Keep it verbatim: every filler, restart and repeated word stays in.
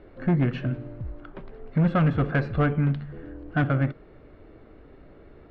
Kügelchen. Ihr müsst auch nicht so festdrücken, einfach weg.